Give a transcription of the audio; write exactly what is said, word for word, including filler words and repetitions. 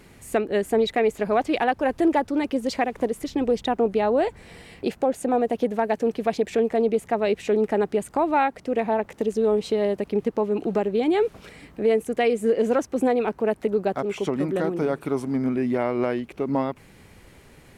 Z samiczkami jest trochę łatwiej, ale akurat ten gatunek jest dość charakterystyczny, bo jest czarno-biały i w Polsce mamy takie dwa gatunki, właśnie pszczolinka niebieskawa i pszczolinka napiaskowa, które charakteryzują się takim typowym ubarwieniem, więc tutaj z, z rozpoznaniem akurat tego gatunku problemu nie ma. A pszczolinka to, jak rozumiem, ja laik, to ma